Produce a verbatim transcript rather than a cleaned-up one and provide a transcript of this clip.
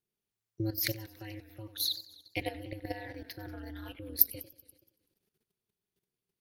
Mozilla Firefox erabilgai dituen ordenagailu guztietan.